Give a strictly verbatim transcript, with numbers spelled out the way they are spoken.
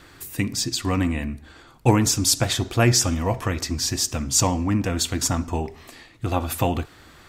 thinks it's running in, or in some special place on your operating system. So on Windows, for example, you'll have a folder